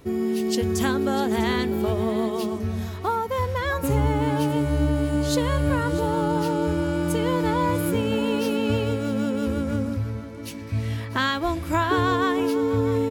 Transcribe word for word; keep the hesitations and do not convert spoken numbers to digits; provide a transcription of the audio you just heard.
should tumble and fall. All the mountains should crumble to the sea. I won't cry.